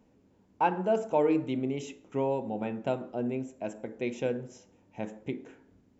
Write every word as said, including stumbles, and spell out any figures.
underscoring diminished growth momentum earnings expectations have peaked